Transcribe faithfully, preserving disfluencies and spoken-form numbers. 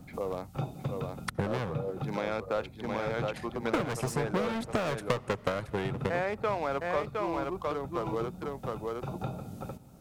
falar, falar. É mesmo? De manhã à tarde, de manhã à tarde, tudo melhor. Mas você sempre foi de tarde, quatro da tarde, por aí. É, então, era por causa então, era por causa do agora trampo, agora